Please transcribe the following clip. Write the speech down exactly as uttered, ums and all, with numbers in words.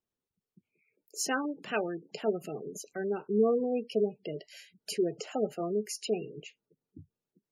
Sound-powered telephones are not normally connected to a telephone exchange.